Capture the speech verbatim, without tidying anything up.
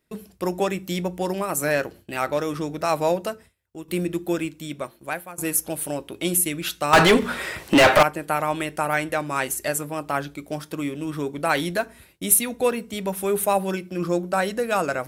pro Coritiba por um a zero, né? Agora é o jogo da volta. O time do Coritiba vai fazer esse confronto em seu estádio, né, para tentar aumentar ainda mais essa vantagem que construiu no jogo da ida. E se o Coritiba foi o favorito no jogo da ida, galera,